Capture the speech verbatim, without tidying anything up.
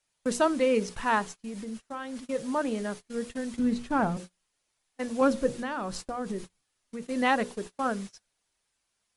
For some days past he had been trying to get money enough to return to his child, and was but now started, with inadequate funds.